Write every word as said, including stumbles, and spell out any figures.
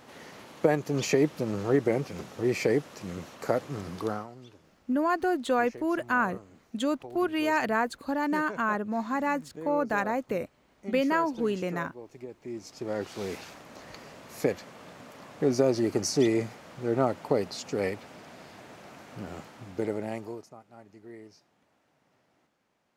bent and shaped and rebent and reshaped and cut and ground. ᱱᱚᱣᱟ ᱫᱚ ᱡᱚᱭᱯᱩᱨ ᱟᱨ ᱡᱳᱫᱷᱯᱩᱨ ᱨᱮᱭᱟᱜ ᱨᱟᱡᱽᱜᱷᱚᱨᱟᱱᱟ ᱟᱨ ᱢᱚᱦᱟᱨᱟᱡᱽ ᱠᱚ ᱫᱟᱨᱟᱭᱛᱮ ᱵᱮᱱᱟᱣ ᱦᱩᱭ ᱞᱮᱱᱟ. Because as you can see, they're not quite straight. You know, a bit of an angle, it's not ninety degrees.